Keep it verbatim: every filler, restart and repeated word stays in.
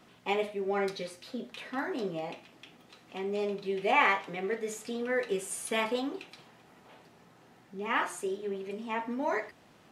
And if you want to just keep turning it and then do that, remember the steamer is setting. Now see, you even have more.